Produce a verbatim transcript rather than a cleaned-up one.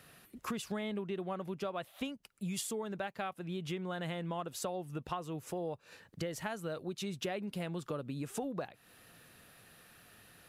Chris Randall did a wonderful job. I think you saw in the back half of the year Jim Lenihan might have solved the puzzle for Des Hasler, which is Jayden Campbell's got to be your fullback.